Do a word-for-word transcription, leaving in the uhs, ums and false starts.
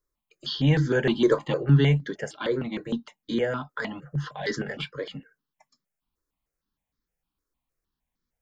Hier würde jedoch der Umweg durch das eigene Gebiet eher einem Hufeisen entsprechen.